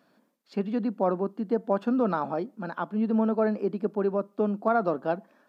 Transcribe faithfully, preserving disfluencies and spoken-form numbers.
সেটি যদি পরবর্তীতে পছন্দ না হয়, মানে আপনি যদি মনে করেন এটিকে পরিবর্তন করা দরকার,